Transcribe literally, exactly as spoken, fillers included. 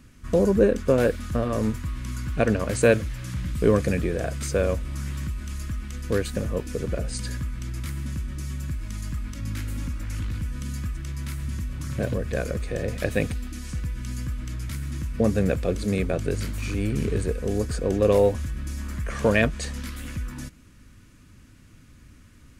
a little bit, but um, I don't know. I said we weren't going to do that, so we're just going to hope for the best. That worked out okay. I think one thing that bugs me about this G is it looks a little cramped.